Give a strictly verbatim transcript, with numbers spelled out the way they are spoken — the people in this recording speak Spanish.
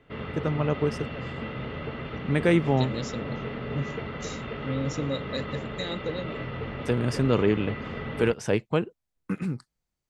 ¿Qué tan mala puede ser? Me caí, po. Terminó siendo, terminó siendo efectivamente horrible. Terminó siendo horrible. Pero, ¿sabéis cuál?